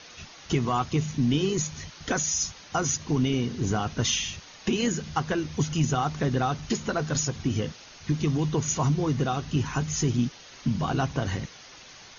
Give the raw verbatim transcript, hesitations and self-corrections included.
कि वाकिफ नेस्त कस अज कुने जातश, तेज अकल उसकी जात का इदराक किस तरह कर सकती है, क्योंकि वो तो फहमो इदराक की हद से ही बालातर है।